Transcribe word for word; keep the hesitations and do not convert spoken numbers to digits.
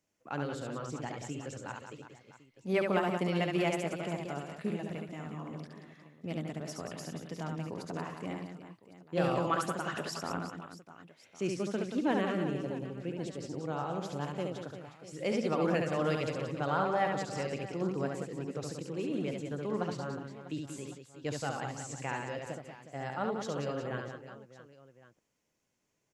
analysoimaan sitä ja siitä se lähti. Ja joku lähetti niille viestiä, joka kertoo, että kyllä Brite on ollut mielenterveyshoidossa nyt tammikuusta lähtien. Joo. Omasta tahdostaan. Siis musta oli kiva nähdä niitä Britney Spearsin uraa alusta lähtien, koska siis ensinnäkin mä unohdin, että se on oikeasti ollut hyvä laulaja, koska se jotenkin tuntuu, että sitten niin tuossakin tuli ilmi, että siitä on tullut vähän sellainen vitsi jossain vaiheessa se kääntyi. Että se, ää, aluksi oli Olivia